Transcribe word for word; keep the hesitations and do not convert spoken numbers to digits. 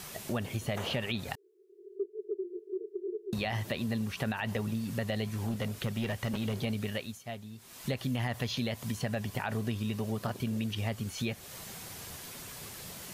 والحسان الشرعية، فإن المجتمع الدولي بذل جهودا كبيرة إلى جانب الرئيس هادي، لكنها فشلت بسبب تعرضه لضغوطات من جهات سياسية